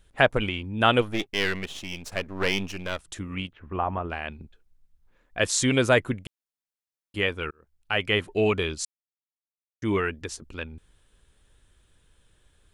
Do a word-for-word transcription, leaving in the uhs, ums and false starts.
Happily, none of the air machines had range enough to reach Vlama land. As soon as I could get together, I gave orders to her discipline.